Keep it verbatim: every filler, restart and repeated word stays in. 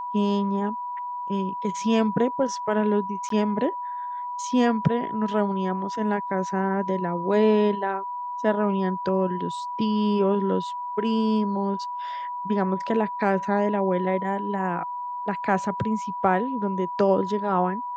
pequeña, eh, que siempre, pues para los diciembre, siempre nos reuníamos en la casa de la abuela, se reunían todos los tíos, los primos, digamos que la casa de la abuela era la, la casa principal donde todos llegaban